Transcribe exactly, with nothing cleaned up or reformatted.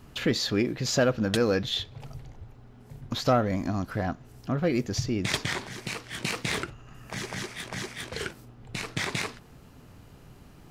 It's pretty sweet. We can set up in the village. I'm starving. Oh crap. I wonder if I can eat the seeds.